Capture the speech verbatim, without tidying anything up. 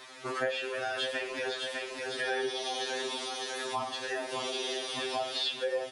Pressurize fingers, fingers, go. One, two, one, two, one, two.